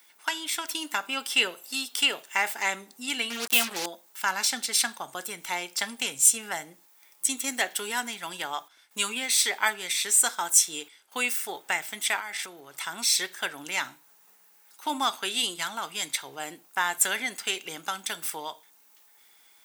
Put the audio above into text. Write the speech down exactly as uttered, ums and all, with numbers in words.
欢迎收听 W Q E Q F M 一零五点五 法拉盛之声广播电台整点新闻。今天的主要内容有：纽约市二月十四号起恢复百分之二十五堂食客容量；库莫回应养老院丑闻，把责任推联邦政府；